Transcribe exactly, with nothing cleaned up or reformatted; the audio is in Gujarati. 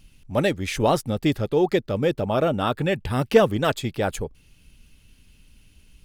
મને વિશ્વાસ નથી થતો કે તમે તમારા નાકને ઢાંક્યા વિના છીંક્યા છો.